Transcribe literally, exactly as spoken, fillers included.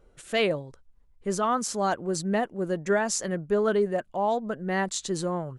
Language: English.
failed. His onslaught was met with address and ability that all but matched his own.